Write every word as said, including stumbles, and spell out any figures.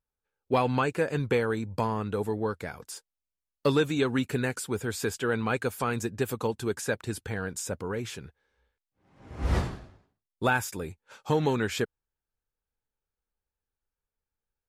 while Micah and Barry bond over workouts. Olivia reconnects with her sister, and Micah finds it difficult to accept his parents' separation. Lastly, homeownership.